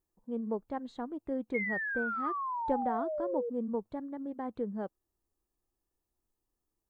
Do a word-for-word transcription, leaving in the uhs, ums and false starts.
một nghìn một trăm sáu mươi tư trường hợp T H, trong đó có một nghìn một trăm năm mươi ba trường hợp